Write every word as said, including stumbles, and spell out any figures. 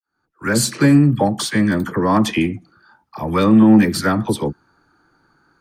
Wrestling, boxing, and karate are well-known examples of